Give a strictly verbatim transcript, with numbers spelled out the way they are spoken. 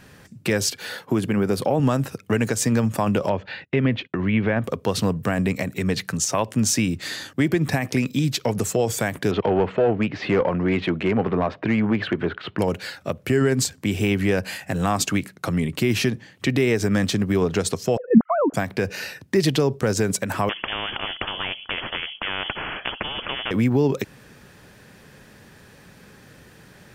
guest who has been with us all month, Renuka Singham, founder of Image Revamp, a personal branding and image consultancy. We've been tackling each of the four factors over four weeks here on Raise Your Game. Over the last three weeks, we've explored appearance, behavior, and last week, communication. Today, as I mentioned, we will address the fourth factor, digital presence, and how we will